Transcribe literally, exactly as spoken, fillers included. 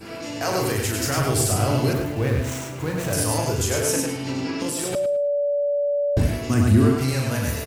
Elevate your travel style with Quince. Quince has all the jet set like European linen,